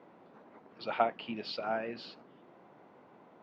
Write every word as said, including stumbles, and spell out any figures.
There's a hotkey to size.